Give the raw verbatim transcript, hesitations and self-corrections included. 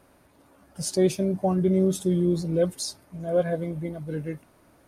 The station continues to use lifts, never having been upgraded.